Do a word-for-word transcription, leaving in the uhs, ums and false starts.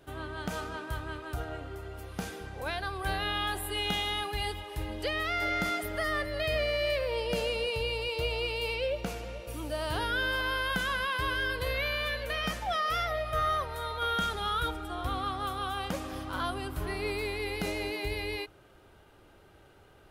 When I'm wrestling with destiny, the unending one moment of time I will feel.